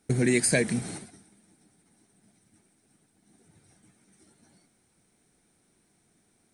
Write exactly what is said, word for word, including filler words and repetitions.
Very exciting.